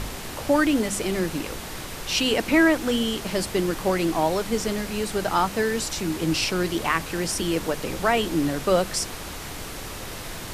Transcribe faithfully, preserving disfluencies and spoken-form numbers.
recording this interview. She apparently has been recording all of his interviews with authors to ensure the accuracy of what they write in their books.